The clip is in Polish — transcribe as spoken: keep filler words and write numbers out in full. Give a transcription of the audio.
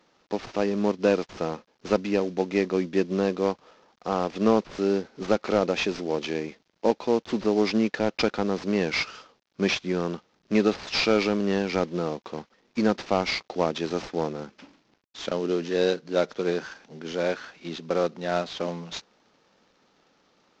powstaje morderca, zabija ubogiego i biednego, a w nocy zakrada się złodziej. Oko cudzołożnika czeka na zmierzch, myśli on, nie dostrzeże mnie żadne oko i na twarz kładzie zasłonę. Są ludzie, dla których grzech i zbrodnia są